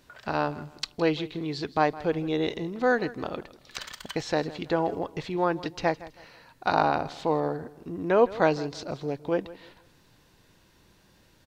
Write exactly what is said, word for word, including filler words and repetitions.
um, ways you can use it by putting it in inverted mode. Like I said, if you don't, if you want to detect uh, for no presence of liquid,